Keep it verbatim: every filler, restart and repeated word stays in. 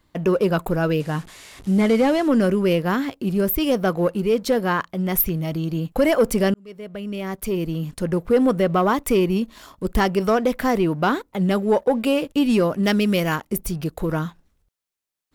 andũ ĩgakũra wega. Na rĩrĩa we mũnoru wega, irio cigethagwo irĩ njega na cina riri. Kũrĩ ũtiganu mĩthemba-inĩ ya tĩri, tondũ kwĩ mũthemba wa tĩri ũtangĩthondeka rĩũmba, naguo ũngĩ irio na mĩmera itingĩkũra.